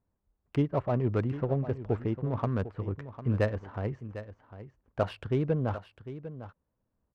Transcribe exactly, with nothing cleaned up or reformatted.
geht auf eine Überlieferung des Propheten Mohammed zurück, in der es heißt, das Streben nach